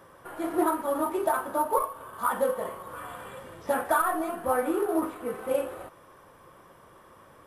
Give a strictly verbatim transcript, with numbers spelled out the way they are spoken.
जिसमें हम दोनों की ताकतों को हाजिर करें। सरकार ने बड़ी मुश्किल से